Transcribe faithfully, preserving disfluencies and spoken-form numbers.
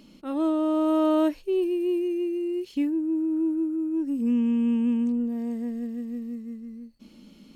a healing land.